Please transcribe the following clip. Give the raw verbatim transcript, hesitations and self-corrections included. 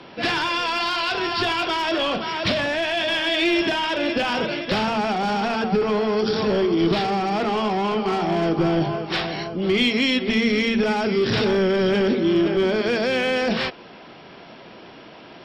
در جمل و حیدر در قدر و خیبر آمده میدید از خیمه